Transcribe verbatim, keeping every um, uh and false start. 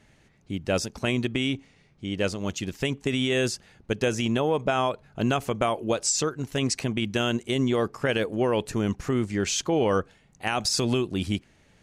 He doesn't claim to be. He doesn't want you to think that he is. But does he know about enough about what certain things can be done in your credit world to improve your score? Absolutely. He